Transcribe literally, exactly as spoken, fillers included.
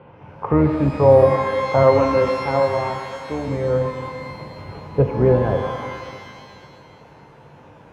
Cruise control, power windows, power locks, dual mirrors. Just really nice.